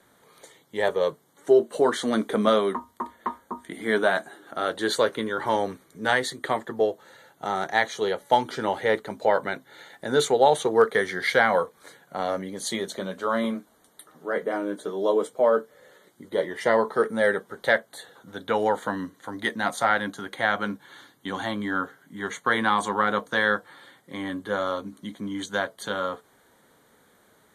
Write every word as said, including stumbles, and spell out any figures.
You have a full porcelain commode, if you hear that, uh, just like in your home. Nice and comfortable, uh, actually a functional head compartment. And this will also work as your shower. Um, you can see it's going to drain right down into the lowest part. You've got your shower curtain there to protect the door from, from getting outside into the cabin. You'll hang your, your spray nozzle right up there, and uh, you can use that uh,